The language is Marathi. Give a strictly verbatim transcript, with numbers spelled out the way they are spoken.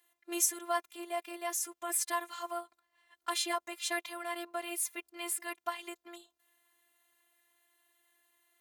मी सुरुवात केल्या केल्या सुपरस्टार व्हावं अशी अपेक्षा ठेवणारे बरेच फिटनेस गट पाहिलेत मी.